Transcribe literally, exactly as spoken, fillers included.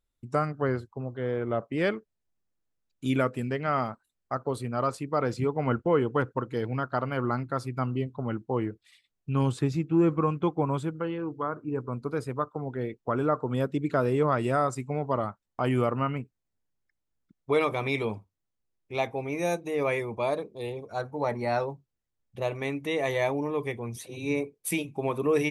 quitan pues como que la piel y la tienden a, a cocinar así parecido como el pollo, pues porque es una carne blanca así también como el pollo. No sé si tú de pronto conoces Valledupar y de pronto te sepas como que cuál es la comida típica de ellos allá, así como para ayudarme a mí. Bueno, Camilo, la comida de Valledupar es algo variado. Realmente allá uno lo que consigue, sí, como tú lo dijiste,